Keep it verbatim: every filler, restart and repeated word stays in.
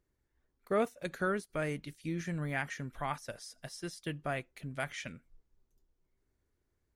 Growth occurs by a diffusion reaction process assisted by convection.